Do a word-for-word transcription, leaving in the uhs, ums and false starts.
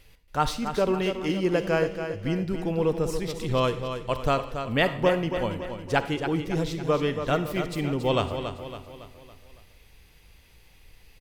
কাশির কারণে এই এলাকায় বিন্দু কোমলতা সৃষ্টি হয়, অর্থাৎ ম্যাকবার্নি পয়েন্ট, যাকে ঐতিহাসিকভাবে ডানফির চিহ্ন বলা হয়।